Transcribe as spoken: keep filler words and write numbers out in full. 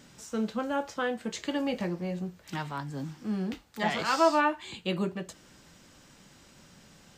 Das sind hundertzweiundvierzig Kilometer gewesen. Ja, Wahnsinn. Mhm. Ja, also aber war, ja gut, mit